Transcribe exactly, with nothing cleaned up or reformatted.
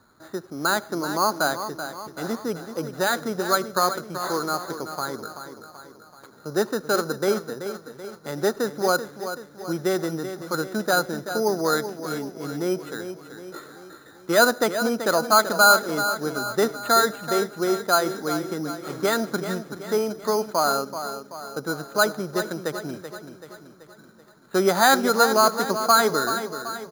Just maximum off-axis, and this is exactly the right property for an optical fiber. So this is sort of the basis, and this is what we did in the, for the two thousand four work in, in Nature. The other technique that I'll talk about is with a discharge-based waveguide, where you can again produce the same profile, but with a slightly different technique. So you have your little optical fiber,